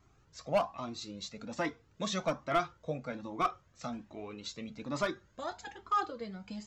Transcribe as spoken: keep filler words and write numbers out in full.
そこは安心してください。もしよかったら今回の動画参考にしてみてください。バーチャルカードでの決